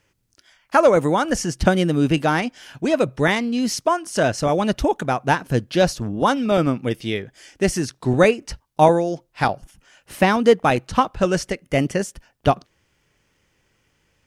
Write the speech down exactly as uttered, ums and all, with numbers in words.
Hello everyone, this is Tony the Movie Guy. We have a brand new sponsor, so I want to talk about that for just one moment with you. This is Great Oral Health, founded by top holistic dentist Doctor